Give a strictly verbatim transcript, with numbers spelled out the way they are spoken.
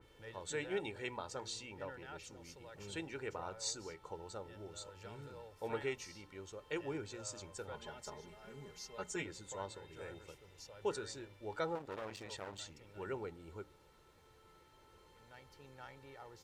好，所以因为你可以马上吸引到别人的注意力，嗯、所以你就可以把它视为口头上的握手。嗯、我们可以举例，比如说，哎、欸，我有一件事情正好想找你，那、啊、这也是抓手的一部分。或者是我刚刚得到一些消息，我认为你会。